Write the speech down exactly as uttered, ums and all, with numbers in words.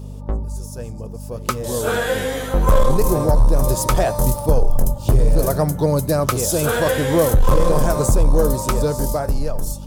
It's the same motherfucking yeah. road. Yeah. Nigga walked down this path before. Yeah. Feel like I'm going down the yeah. same fucking road. Yeah. Don't have the same worries yeah. as everybody else.